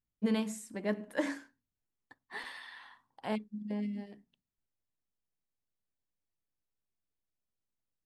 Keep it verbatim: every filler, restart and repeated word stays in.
ابن ناس بجد. آه،